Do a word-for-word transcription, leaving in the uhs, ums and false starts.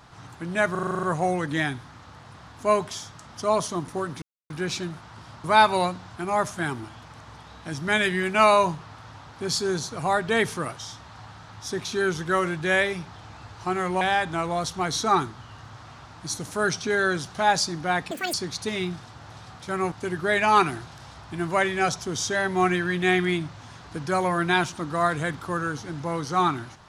but never whole again. Folks, it's also important to the tradition of Avila and our family. As many of you know, this is a hard day for us. Six years ago today, Hunter lost my dad and I lost my son. It's the first year of his passing back in twenty sixteen. General did a great honor in inviting us to a ceremony renaming the Delaware National Guard headquarters in Bo's honor.